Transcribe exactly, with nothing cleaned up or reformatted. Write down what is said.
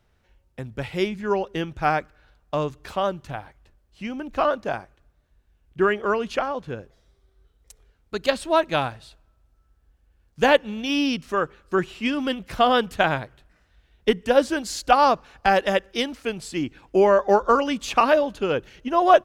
and behavioral impact of contact, human contact, during early childhood. But guess what, guys? That need for, for human contact, it doesn't stop at, at infancy or, or early childhood. You know what?